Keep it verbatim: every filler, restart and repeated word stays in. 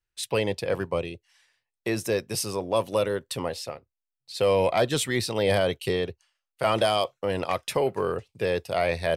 explain it to everybody, is that this is a love letter to my son. So I just recently had a kid, found out in October that I had